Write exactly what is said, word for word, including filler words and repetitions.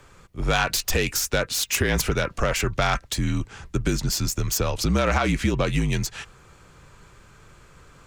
that takes, that's transfer that pressure back to the businesses themselves. No matter how you feel about unions,